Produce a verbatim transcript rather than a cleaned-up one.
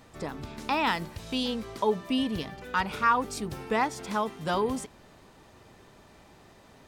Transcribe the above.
and being obedient on how to best help those